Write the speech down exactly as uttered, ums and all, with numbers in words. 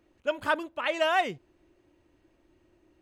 รำคาญมึงไปเลย